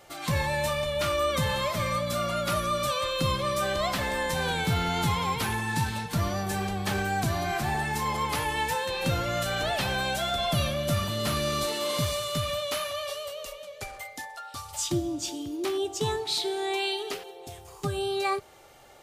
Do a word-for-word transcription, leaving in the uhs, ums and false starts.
轻轻一江水，